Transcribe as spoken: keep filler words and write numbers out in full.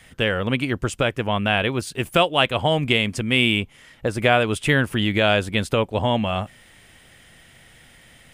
there. Let me get your perspective on that. It was it felt like a home game to me as a guy that was cheering for you guys against Oklahoma.